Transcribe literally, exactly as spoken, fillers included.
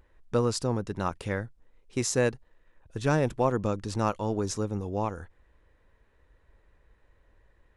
Belostoma did not care. He said, "A giant water bug does not always live in the water.